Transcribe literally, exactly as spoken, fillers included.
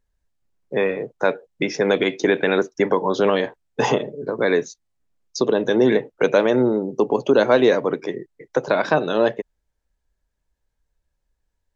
eh, está diciendo que quiere tener tiempo con su novia, lo cual es súper entendible, pero también tu postura es válida porque estás trabajando, ¿no? Es que